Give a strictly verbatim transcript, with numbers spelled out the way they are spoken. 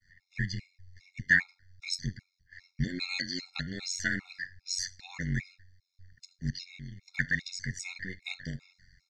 люди. Итак, вступим. Номер один. Одно из самых спорных учений католической церкви – это